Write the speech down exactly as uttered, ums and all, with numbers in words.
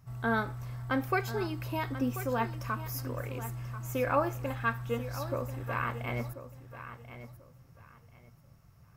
Um, unfortunately, you can't deselect top stories, so you're always going to have to scroll through that, and it's